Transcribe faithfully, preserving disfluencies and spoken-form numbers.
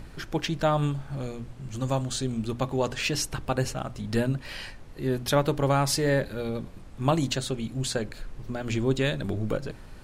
Už počítám, znova musím zopakovat, šestadesátý den. Třeba to pro vás je malý časový úsek v mém životě, nebo vůbec